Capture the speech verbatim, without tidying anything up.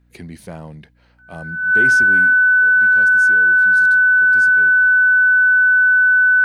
can be found. Um, basically, because the C I A refuses to participate,